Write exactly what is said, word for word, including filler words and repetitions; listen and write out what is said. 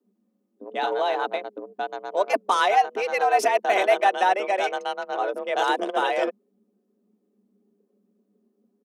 क्या हुआ यहाँ पे? ओके, पायल थी जिन्होंने शायद पहले गद्दारी करी और उसके बाद पायल